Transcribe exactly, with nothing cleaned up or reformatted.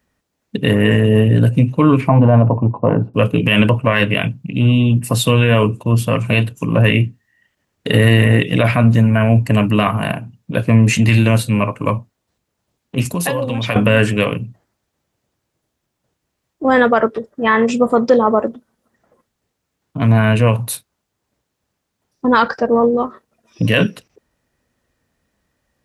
آه، لكن كله الحمد لله أنا باكل كويس، باكل يعني باكله عادي يعني. الفاصوليا والكوسة والحاجات دي كلها إيه، آه، إلى حد ما ممكن أبلعها يعني، لكن مش دي اللي مثلا نروح لها. الكوسة حلو برضه ما ما شاء الله. بحبهاش جوي. وانا برضو يعني مش بفضلها برضو. أنا جوعت. انا اكتر والله. بجد.